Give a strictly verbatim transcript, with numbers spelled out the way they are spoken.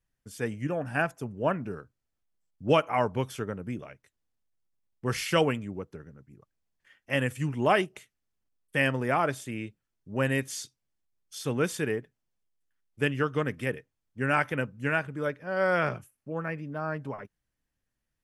to say you don't have to wonder what our books are going to be like. We're showing you what they're going to be like. And if you like Family Odyssey when it's solicited, then you're going to get it. You're not going to, you're not going to be like, ah, four ninety-nine. Do I